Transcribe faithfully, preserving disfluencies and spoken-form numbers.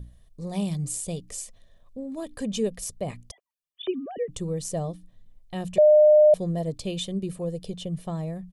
Land sakes, what could you expect? She muttered to herself after a full meditation before the kitchen fire.